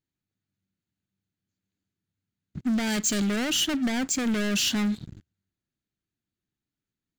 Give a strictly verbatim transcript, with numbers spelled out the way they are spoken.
батя Леша, батя Леша.